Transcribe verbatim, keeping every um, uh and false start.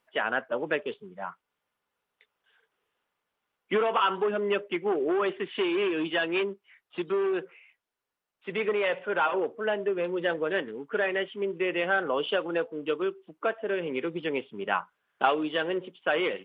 않았다고 밝혔습니다. 유럽안보협력기구 오에스씨에이의 의장인 지브, 지비그니에프 라우 폴란드 외무장관은 우크라이나 시민들에 대한 러시아군의 공격을 국가테러 행위로 규정했습니다. 라우 의장은 십사일